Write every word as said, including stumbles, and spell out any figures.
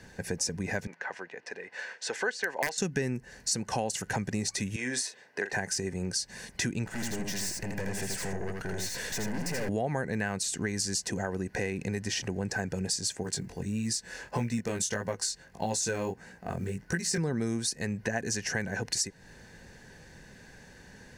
benefits that we haven't covered yet today. So first, there have also been some calls for companies to use their tax savings to increase wages and benefits for workers. So in retail, Walmart announced raises to hourly pay in addition to one-time bonuses for its employees. Home Depot and Starbucks also uh, made pretty similar moves, and that is a trend I hope to see.